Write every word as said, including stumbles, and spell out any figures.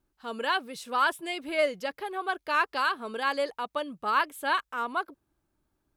हमरा विश्वास नहि भेल जखन हमर काका हमरा लेल अपन बागसँ आमक